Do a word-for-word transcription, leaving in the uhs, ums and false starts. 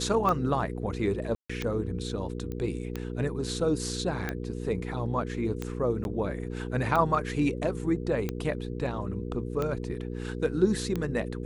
so unlike what he had ever showed himself to be, and it was so sad to think how much he had thrown away, and how much he every day kept down and perverted, that Lucy Manette